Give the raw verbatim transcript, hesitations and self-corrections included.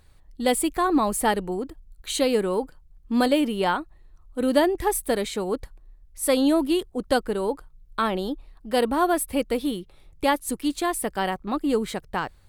लसिका मौसार्बुद, क्षयरोग, मलेरिया, ह्रदंथस्तरशोथ, संयोगी ऊतक रोग आणि गर्भावस्थेतही त्या चुकीच्या सकारात्मक येऊ शकतात.